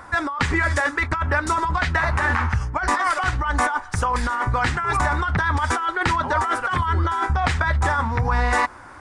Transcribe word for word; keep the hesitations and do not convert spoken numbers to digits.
Them up here then because them no more got dead then. Well, Esperanza, so now go nurse them. No time at all, we know the rest of them and not go bed them way.